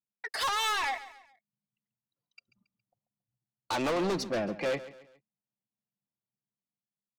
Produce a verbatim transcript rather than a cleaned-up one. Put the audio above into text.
Car! I know it looks bad, okay?